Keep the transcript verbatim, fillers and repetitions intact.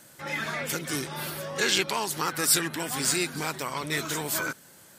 فهمتي؟ اجي بونس معناتها سير البلان فيزيك معناتها اون اي ترو